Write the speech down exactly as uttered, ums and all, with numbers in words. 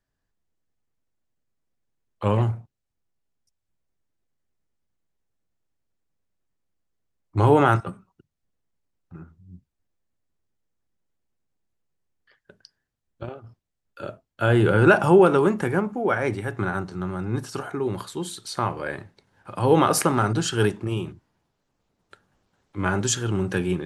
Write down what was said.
اه، ما هو مع اه آه، ايوه أيوة. لا هو لو انت جنبه عادي هات من عنده، انما ان انت تروح له مخصوص صعبة يعني. هو ما اصلا ما عندوش غير اتنين، ما عندوش غير منتجين.